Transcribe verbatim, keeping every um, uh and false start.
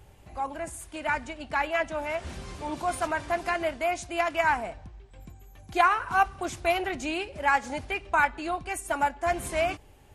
कांग्रेस की राज्य इकाइयां जो है उनको समर्थन का निर्देश दिया गया है। क्या अब पुष्पेंद्र जी राजनीतिक पार्टियों के समर्थन से